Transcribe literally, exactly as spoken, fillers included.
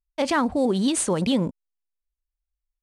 账户已锁定。